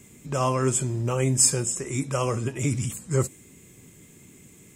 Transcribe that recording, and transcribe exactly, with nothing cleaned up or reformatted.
dollars and nine cents to eight dollars and eighty cents.